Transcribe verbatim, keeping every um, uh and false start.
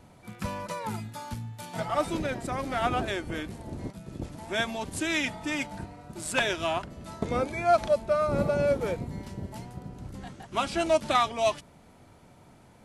ואז הוא נעצר מעל האבן ומוציא תיק זרע, מניח אותה על האבן. מה שנותר לו עכשיו